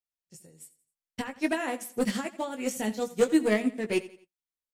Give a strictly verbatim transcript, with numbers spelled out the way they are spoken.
Pack your bags with high-quality essentials you'll be wearing for vacation.